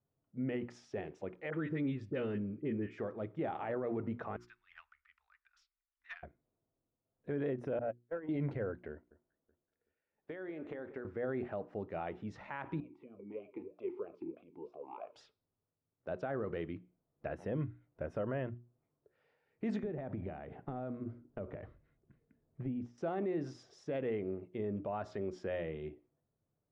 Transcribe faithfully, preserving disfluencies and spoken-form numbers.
makes sense. Like everything he's done in this short, like, yeah, Ira would be constantly helping people like this. Yeah. It's uh, very in character. Very in character, very helpful guy. He's happy to make a difference in people's lives. That's Iroh, baby. That's him. That's our man. He's a good, happy guy. Um, okay. The sun is setting in Ba Sing Se